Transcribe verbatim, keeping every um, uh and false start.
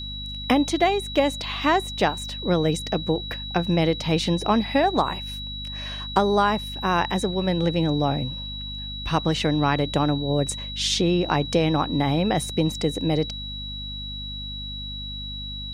And today's guest has just released a book of meditations on her life, a life uh, as a woman living alone. Publisher and writer Donna Ward's She I Dare Not Name, a Spinster's Meditation